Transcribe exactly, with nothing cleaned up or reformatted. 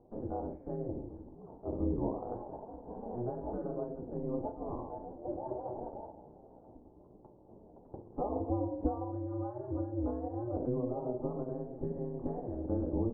and not ashamed of who you are. And that's what I'd like to sing you a song. Some folks call me a rambling man. I do a lot of drumming and singing.